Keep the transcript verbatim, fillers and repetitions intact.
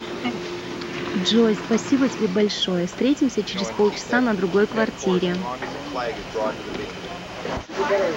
Джой, спасибо тебе большое. Встретимся через полчаса на другой квартире.